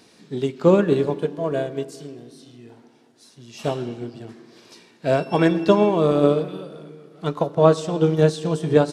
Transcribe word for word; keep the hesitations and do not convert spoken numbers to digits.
l'école et éventuellement la médecine, si, si Charles le veut bien. Euh, en même temps, euh, incorporation, domination, subversion,